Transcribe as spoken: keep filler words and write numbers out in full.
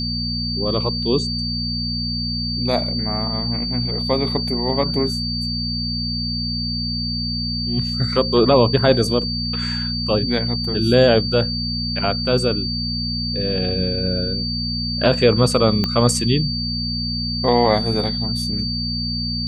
ولا خط وسط؟ لا، ما فاضل خط، هو خط وسط. خط، لا هو في حارس برضه. طيب، لا، خط وسط. اللاعب ده اعتزل آه... آخر مثلا خمس سنين؟ هو اعتزل خمس سنين.